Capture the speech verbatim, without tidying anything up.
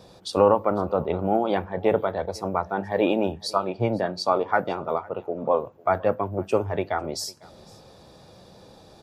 seluruh penuntut ilmu yang hadir pada kesempatan hari ini, sholihin dan sholihat yang telah berkumpul pada penghujung hari Kamis.